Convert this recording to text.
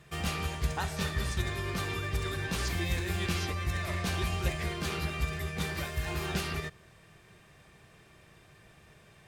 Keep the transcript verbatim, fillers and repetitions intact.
I see the suit, doing the skin in your chair, you flicker.